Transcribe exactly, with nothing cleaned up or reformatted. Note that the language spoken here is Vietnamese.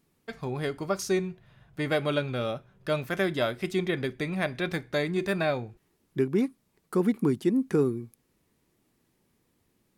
các hữu hiệu của vaccine. Vì vậy một lần nữa, cần phải theo dõi khi chương trình được tiến hành trên thực tế như thế nào. Được biết, covid mười chín thường